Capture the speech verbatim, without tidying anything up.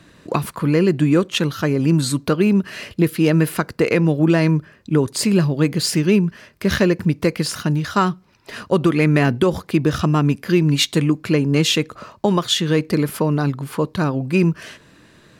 הוא אף כולל עדויות של חיילים זוטרים, לפיהם מפקדיהם הורו להם להוציא להורג אסירים כחלק מטקס חניכה. עוד עולה מהדוח כי בכמה מקרים נשתלו כלי נשק או מכשירי טלפון על גופות ההרוגים,